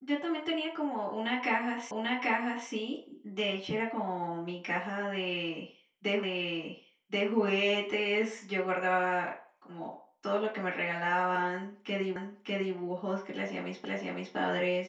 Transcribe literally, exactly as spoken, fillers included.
Yo también tenía como una caja as una caja así, de hecho, era como mi caja de de de juguetes, yo guardaba como todo lo que me regalaban, qué dibujos que le hacía a mis padres,